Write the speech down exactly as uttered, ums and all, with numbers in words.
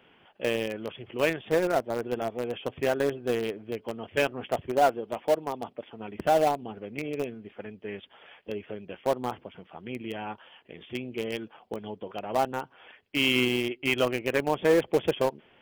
eh, los influencers, a través de las redes sociales, de, de conocer nuestra ciudad de otra forma, más personalizada, más venir en diferentes, de diferentes formas, pues en familia, en single o en autocaravana, y, y lo que queremos es, pues eso,